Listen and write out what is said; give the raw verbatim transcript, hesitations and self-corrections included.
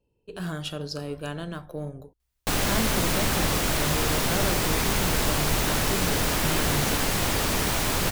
aha nsharo za Uganda na Congo kandi kuruga